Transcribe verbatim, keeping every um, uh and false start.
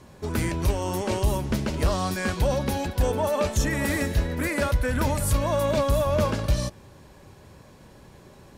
Ja ne mogu pomoći prijatelju svom.